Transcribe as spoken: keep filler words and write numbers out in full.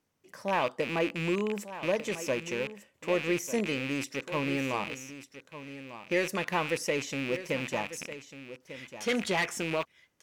clout that might move legislature toward rescinding these draconian laws. Here's my conversation with Tim Jackson. Tim Jackson, welcome.